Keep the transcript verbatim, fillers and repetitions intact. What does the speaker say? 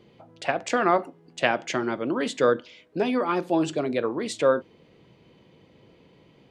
Tap turn up, tap turn up and restart. Now your iPhone is going to get a restart.